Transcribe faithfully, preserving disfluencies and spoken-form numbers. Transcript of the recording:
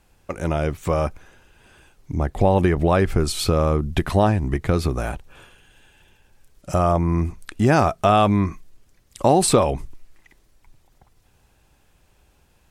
And I've uh, my quality of life has uh, declined because of that. Um, yeah. Um, also,